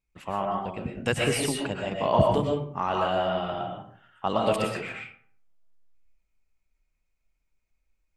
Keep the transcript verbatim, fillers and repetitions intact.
الفراعنة كده ده تحسه كان هيبقى افضل على على الاندرتيكر.